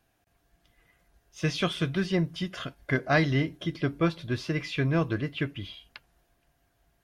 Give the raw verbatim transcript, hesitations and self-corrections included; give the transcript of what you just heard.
C'est sur ce deuxième titre que Hailé quitte le poste de sélectionneur de l'Éthiopie.